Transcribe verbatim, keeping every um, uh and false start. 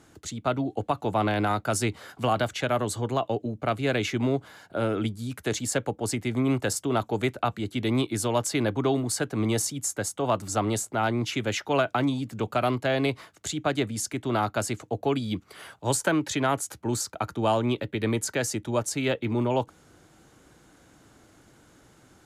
případů opakované nákazy. Vláda včera rozhodla o úpravě režimu lidí, kteří se po pozitivním testu na covid a pětidenní izolaci nebudou muset měsíc testovat v zaměstnání či ve škole ani jít do karantény v případě výskytu nákazy v okolí. Hostem třináct plus k aktuální epidemické situaci je imunolog